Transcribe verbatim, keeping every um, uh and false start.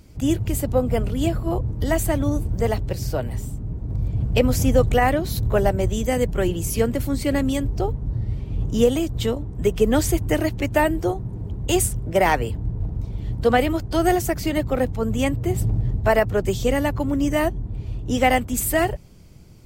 que se ponga en riesgo la salud de las personas. Hemos sido claros con la medida de prohibición de funcionamiento y el hecho de que no se esté respetando es grave. Tomaremos todas las acciones correspondientes para proteger a la comunidad y garantizar